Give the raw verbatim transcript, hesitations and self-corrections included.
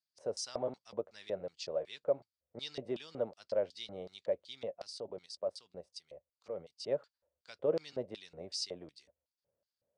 со самым обыкновенным человеком, не наделенным от рождения никакими особыми способностями, кроме тех, которыми наделены все люди.